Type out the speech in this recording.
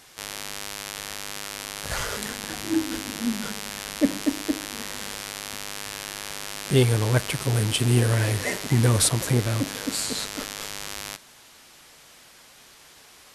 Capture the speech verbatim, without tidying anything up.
Being an electrical engineer, I know something about this.